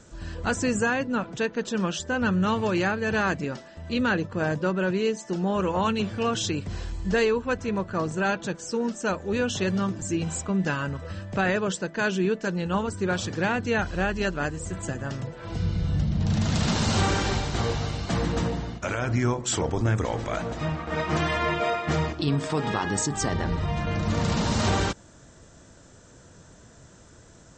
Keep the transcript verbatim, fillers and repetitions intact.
A svi zajedno čekat ćemo šta nam novo javlja radio. Ima li koja dobra vijest u moru onih loših, da je uhvatimo kao zračak sunca u još jednom zimskom danu. Pa evo šta kažu jutarnje novosti vašeg radija, Radija dvadeset sedam. Radio Slobodna Evropa. Info dvadeset sedam.